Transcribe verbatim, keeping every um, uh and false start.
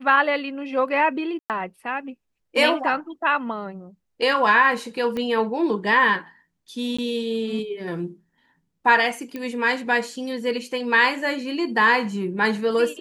vale ali no jogo é a habilidade, sabe? Nem Eu, tanto o tamanho. eu acho que eu vi em algum lugar que parece que os mais baixinhos eles têm mais agilidade, mais Sim, velocidade.